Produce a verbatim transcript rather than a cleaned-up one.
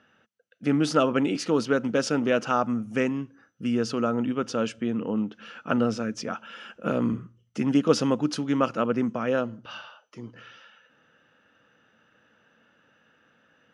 Wir müssen aber bei den X-Goals-Werten einen besseren Wert haben, wenn wir so lange in Überzahl spielen. Und andererseits, ja, ähm, den Weghorst haben wir gut zugemacht, aber den Bayer, den...